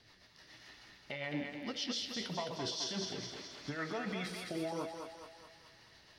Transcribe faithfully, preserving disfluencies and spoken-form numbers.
And let's just think about this simply. There are going to be four